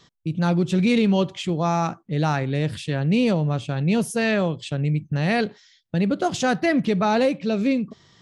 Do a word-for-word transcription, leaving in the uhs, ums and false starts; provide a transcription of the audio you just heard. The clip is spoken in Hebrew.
התנהגות של גיל היא מאוד קשורה אליי, לאיך שאני, או מה שאני עושה, או איך שאני מתנהל, ואני בטוח שאתם כבעלי כלבים,